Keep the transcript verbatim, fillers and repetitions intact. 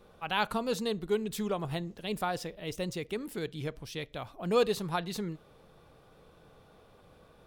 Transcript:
Og der er kommet sådan en begyndende tvivl om, om han rent faktisk er i stand til at gennemføre de her projekter. Og noget af det, som har ligesom